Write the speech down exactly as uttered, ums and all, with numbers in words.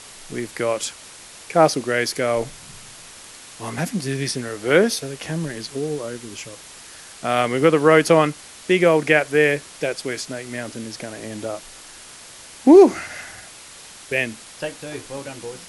we've got Castle Grayskull. Oh, I'm having to do this in reverse, so the camera is all over the shop. Um, we've got the Rotom, big old gap there. That's where Snake Mountain is going to end up. Woo! Ben. Take two. Well done, boys.